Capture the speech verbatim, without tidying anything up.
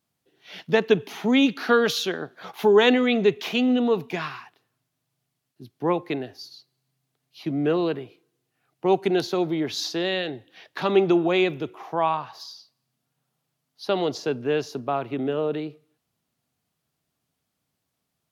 that the precursor for entering the kingdom of God is brokenness, humility, brokenness over your sin, coming the way of the cross. Someone said this about humility.